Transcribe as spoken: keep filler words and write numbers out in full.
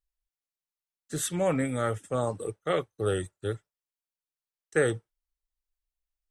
This morning I found a calculator tape